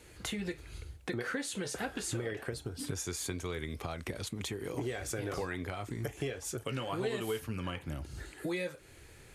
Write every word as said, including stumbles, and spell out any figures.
to the the Ma- Christmas episode. Merry Christmas. This is scintillating podcast material. Yes, I know. Pouring coffee. Yes. Oh, no, I hold it away from the mic now. We have